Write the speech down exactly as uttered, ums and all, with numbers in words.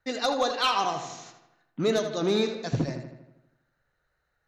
الأول أعرف من الضمير الثاني.